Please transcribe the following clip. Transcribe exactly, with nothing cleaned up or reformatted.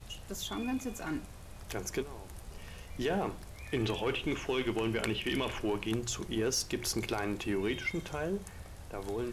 Das schauen wir uns jetzt an. Ganz genau. Ja, in der heutigen Folge wollen wir eigentlich wie immer vorgehen. Zuerst gibt es einen kleinen theoretischen Teil. Da wollen